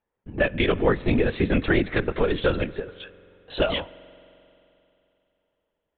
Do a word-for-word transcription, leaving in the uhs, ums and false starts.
that Beetleborgs didn't get a season three is because the footage doesn't exist. So. Yeah.